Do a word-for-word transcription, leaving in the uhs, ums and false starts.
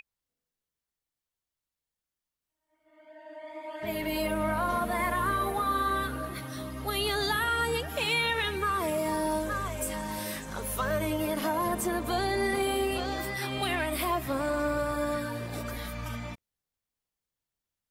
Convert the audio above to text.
Baby, you're all that I want. When you're lying here in my arms, I'm finding it hard to believe we're in heaven.